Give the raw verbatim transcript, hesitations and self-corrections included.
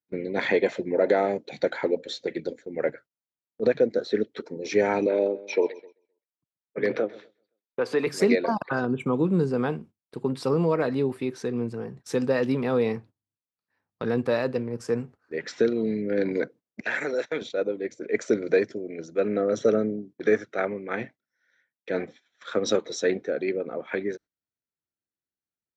مننا حاجة في المراجعة بتحتاج حاجة بسيطة جدًا في المراجعة، وده كان تأثير التكنولوجيا على شغلي. قُل لي أنت في بس الExcel مجالك ده مش موجود من زمان؟ أنتم كنتم بتستخدموا ورق ليه وفي Excel من زمان؟ Excel ده قديم أوي يعني والّا أنت أقدم من Excel؟ الExcel من لا، لا مش أقدم من Excel، Excel بدايته بالنسبة لنا مثلًا بداية التعامل معاه كان في خمسة وتسعين تقريبًا أو حاجة